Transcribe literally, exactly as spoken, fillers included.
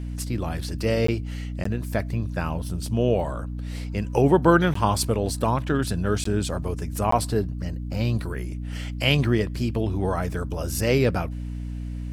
sixty lives a day and infecting thousands more. In overburdened hospitals, doctors and nurses are both exhausted and angry. Angry at people who are either blasé about